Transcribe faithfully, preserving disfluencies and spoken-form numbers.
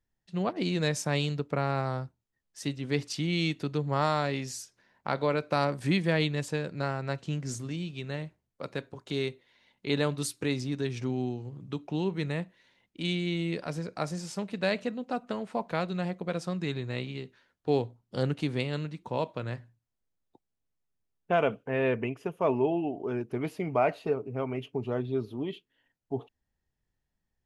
Continua aí, né? Saindo pra se divertir e tudo mais. Agora tá, vive aí nessa, na, na Kings League, né? Até porque ele é um dos presídios do, do clube, né? E a, sen- a sensação que dá é que ele não tá tão focado na recuperação dele, né? E, pô, ano que vem é ano de Copa, né? Cara, é bem que você falou, eh, teve esse embate eh, realmente com o Jorge Jesus,